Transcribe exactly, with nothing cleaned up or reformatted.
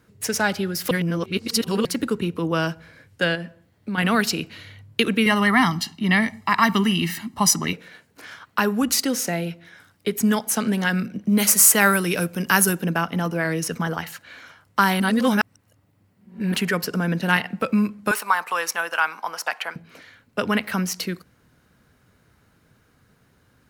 society was full and the typical people were the minority, it would be the other way around, you know? I, I believe, possibly. I would still say it's not something I'm necessarily open as open about in other areas of my life. I, and I'm in two jobs at the moment, and I, but both of my employers know that I'm on the spectrum. But when it comes to